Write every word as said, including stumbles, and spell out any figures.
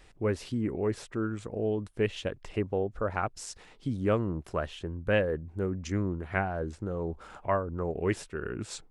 Was he oysters, old fish at table, perhaps? He young flesh in bed, no June has, no are no oysters.